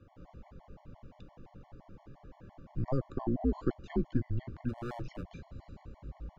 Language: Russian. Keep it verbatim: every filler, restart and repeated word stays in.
На кого хотел ты меня превратить?